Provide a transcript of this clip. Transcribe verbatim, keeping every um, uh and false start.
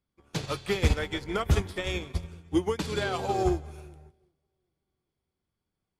Again, like it's nothing changed. We went through that whole